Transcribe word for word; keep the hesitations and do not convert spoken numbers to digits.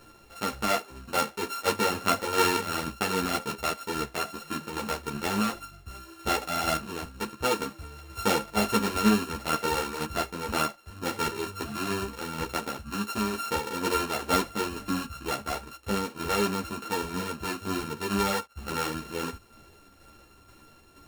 the fact that it's open happily, and I'm finding out it's actually the fastest people in Dunkin' Donuts. So, uh, you know, it's a present. So, also the news is popular, you know, talking about what it is to do, and you talk about beaches, so over there, that white thing, the beach, you got Baptist Point, you already mentioned Carolina briefly in the video, and then, then